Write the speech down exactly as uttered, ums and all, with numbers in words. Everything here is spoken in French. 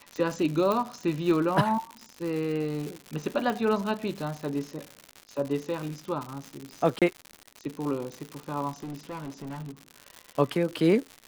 C'est assez gore, c'est violent, c'est... Mais c'est pas de la violence gratuite, hein, ça dessert, ça dessert l'histoire. Hein, c'est, Ok, c'est pour le, c'est pour faire avancer l'histoire et le scénario. ok, ok.